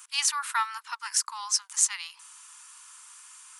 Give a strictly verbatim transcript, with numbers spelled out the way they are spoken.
These were from the public schools of the city.